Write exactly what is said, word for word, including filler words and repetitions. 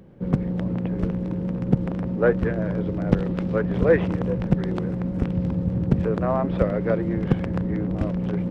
If you wanted to, leg as a matter of legislation you didn't agree with. He says, no, I'm sorry, I got to use you, my opposition.